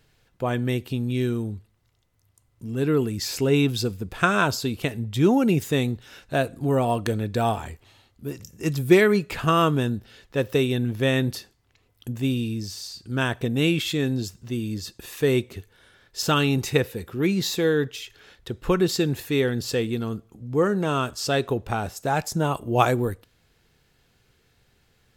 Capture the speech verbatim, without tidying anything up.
by making you literally slaves of the past so you can't do anything, that we're all going to die. It's very common that they invent these machinations, these fake scientific research to put us in fear and say, you know, we're not psychopaths. That's not why we're